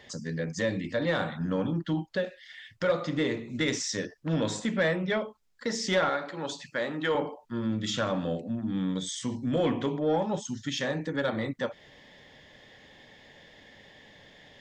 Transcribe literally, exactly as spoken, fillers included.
delle aziende italiane, non in tutte, però ti de- desse uno stipendio che sia anche uno stipendio, mh, diciamo, mh, su- molto buono, sufficiente veramente a